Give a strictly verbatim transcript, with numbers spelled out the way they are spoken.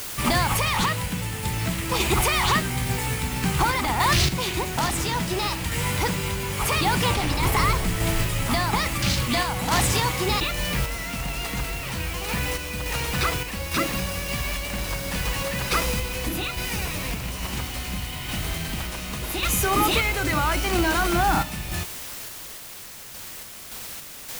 その程度では相手にならんな。